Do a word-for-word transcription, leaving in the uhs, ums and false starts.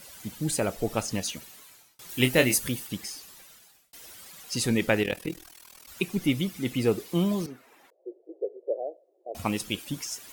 qui pousse à la procrastination. L'état d'esprit fixe. Si ce n'est pas déjà fait, écoutez vite l'épisode onze qui explique la différence entre un esprit fixe